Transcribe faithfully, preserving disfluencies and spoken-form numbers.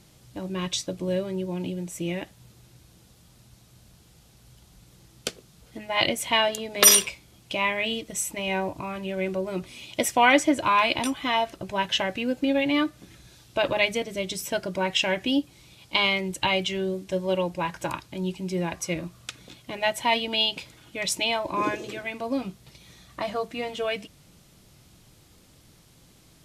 It'll match the blue and you won't even see it. And that is how you make Gary the snail on your rainbow loom. As far as his eye, I don't have a black Sharpie with me right now, but what I did is I just took a black Sharpie and I drew the little black dot, and you can do that too. And that's how you make your snail on your rainbow loom. I hope you enjoyed the